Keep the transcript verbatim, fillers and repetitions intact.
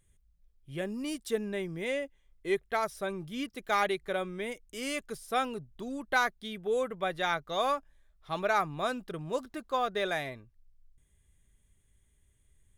यन्नी चेन्नईमे एकटा सङ्गीत कार्यक्रममे एक सङ्ग दूटा कीबोर्ड बजा कऽ हमरा मन्त्रमुग्ध कऽ देलनि।